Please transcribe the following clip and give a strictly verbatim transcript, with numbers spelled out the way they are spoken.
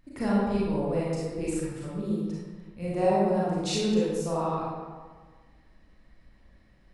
The calm people went to the biscuit for meat, and there one of the children saw her